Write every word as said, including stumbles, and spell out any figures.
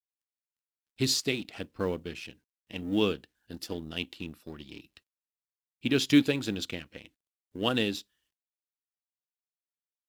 His state had prohibition and would until nineteen forty-eight. He does two things in his campaign. One is